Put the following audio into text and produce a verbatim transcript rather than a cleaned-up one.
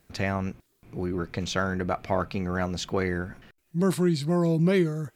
town. We were concerned about parking around the square. Murfreesboro Mayor